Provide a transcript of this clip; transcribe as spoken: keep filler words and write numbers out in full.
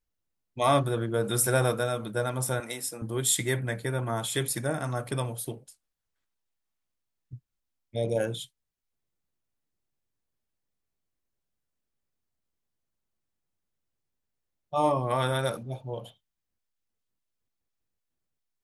ما ده بيبقى، بس لا لا، ده انا ده انا مثلا ايه، سندوتش جبنه كده مع الشيبسي ده، انا كده مبسوط. لا ده عيش. اه اه لا لا، ده حوار.